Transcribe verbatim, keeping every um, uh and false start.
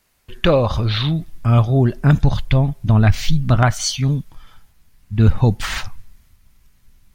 Le tore joue un rôle important dans la fibration de Hopf.